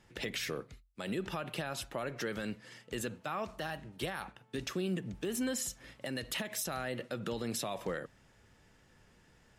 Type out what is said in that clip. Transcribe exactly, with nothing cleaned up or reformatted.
picture. My new podcast, Product Driven, is about that gap between business and the tech side of building software.